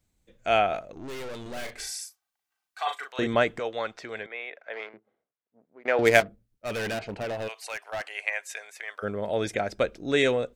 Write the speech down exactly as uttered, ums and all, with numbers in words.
uh, Leo and Lex comfortably might go one two in a meet. I mean, we know we have other national title hopes like Rocky Hansen, Simeon Burnwell, all these guys, but Leo